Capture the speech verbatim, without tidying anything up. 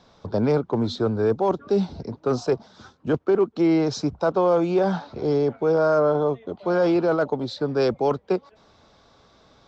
tener comisión de deporte, entonces yo espero que si está todavía eh, pueda, pueda ir a la comisión de deporte.